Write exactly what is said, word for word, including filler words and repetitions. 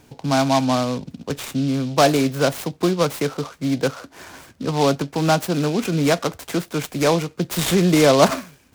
Моя мама очень болеет за супы во всех их видах. Вот, и полноценный ужин, и я как-то чувствую, что я уже потяжелела.